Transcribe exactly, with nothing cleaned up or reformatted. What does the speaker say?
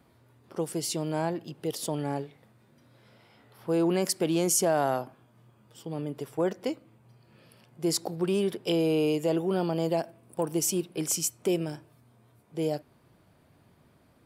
profesional y personal. Fue una experiencia sumamente fuerte, descubrir eh, de alguna manera, por decir, el sistema de